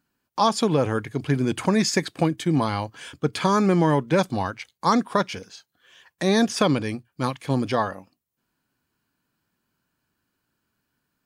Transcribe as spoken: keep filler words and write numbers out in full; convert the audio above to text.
also led her to completing the twenty-six point two mile Bataan Memorial Death March on crutches and summiting Mount Kilimanjaro.